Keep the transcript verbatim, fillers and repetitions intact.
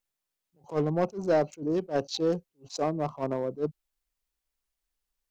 مکالمات ضبط شده بچه، دوستان و خانواده